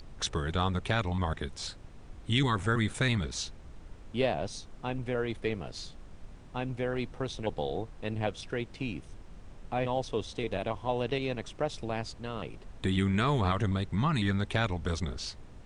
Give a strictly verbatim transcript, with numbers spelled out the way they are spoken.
expert on the cattle markets. You are very famous. Yes, I'm very famous. I'm very personable and have straight teeth. I also stayed at a Holiday Inn Express last night. Do you know how to make money in the cattle business?